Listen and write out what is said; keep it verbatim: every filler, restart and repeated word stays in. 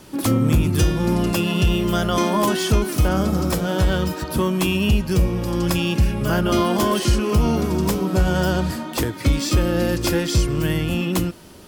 تو میدونی من آشفتم، تو میدونی من آشوبم که پیش چشم این